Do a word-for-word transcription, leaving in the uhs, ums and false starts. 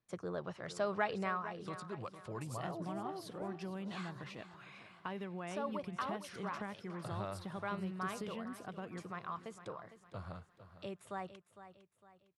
live with her. So right now, I... So it's a good, what, forty miles? As one-offs or join a membership. Either way, so you can test and track your results uh-huh. to help you make decisions about your... to my office door. Uh-huh. Uh-huh. It's like... It's like... It's like...